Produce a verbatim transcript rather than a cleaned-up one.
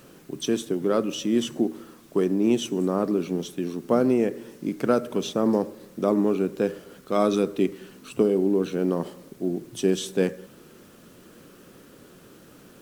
u ceste u gradu Sisku koje nisu u nadležnosti županije i kratko samo da li možete kazati što je uloženo u ceste